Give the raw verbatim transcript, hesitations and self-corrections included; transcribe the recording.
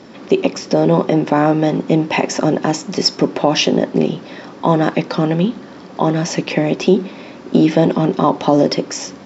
The external environment impacts on us disproportionately, on our economy, on our security, even on our politics.